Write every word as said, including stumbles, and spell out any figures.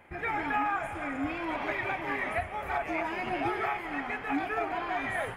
Mister Mayo,